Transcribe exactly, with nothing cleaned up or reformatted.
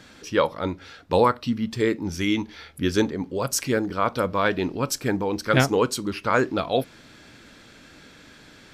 Hier auch an Bauaktivitäten sehen. Wir sind im Ortskern gerade dabei, den Ortskern bei uns ganz ja. neu zu gestalten. Auf